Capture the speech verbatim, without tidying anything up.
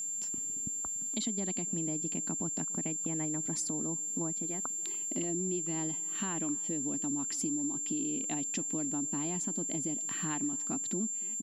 És a gyerekek mindegyike kapott akkor egy ilyen egy napra szóló voltjegyet? Mivel három fő volt a maximum, aki egy csoportban pályázhatott, ezért hármat kaptunk,